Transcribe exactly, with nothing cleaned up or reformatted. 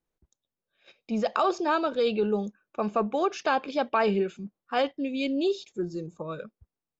Diese Ausnahmeregelung vom Verbot staatlicher Beihilfen halten wir nicht für sinnvoll.